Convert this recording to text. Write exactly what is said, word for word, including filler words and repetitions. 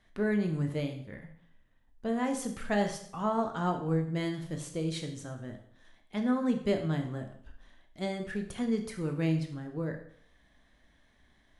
burning with anger. But I suppressed all outward manifestations of it, and only bit my lip, and pretended to arrange my work.